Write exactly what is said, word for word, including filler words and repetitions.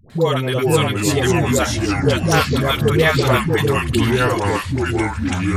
Ancora nella zona di Siracusa, già tanto martoriata dal petrolchimico.